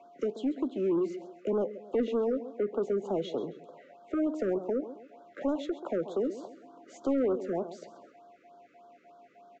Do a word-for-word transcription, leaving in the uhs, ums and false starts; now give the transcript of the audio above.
that you could use in a visual representation. For example, clash of cultures, stereotypes,